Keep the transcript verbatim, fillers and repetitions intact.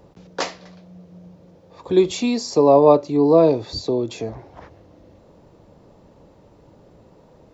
включи салават юлаев сочи